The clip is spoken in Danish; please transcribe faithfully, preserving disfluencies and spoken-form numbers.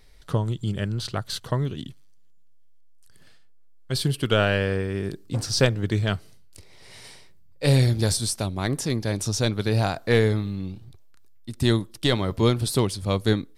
konge i en anden slags kongerige. Hvad synes du, der er interessant ved det her? Øh, jeg synes, der er mange ting, der er interessant ved det her. Øh, det jo, giver mig jo både en forståelse for, hvem